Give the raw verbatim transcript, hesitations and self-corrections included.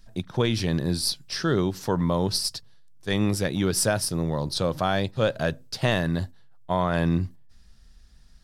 equation is true for most things that you assess in the world. So if I put a ten on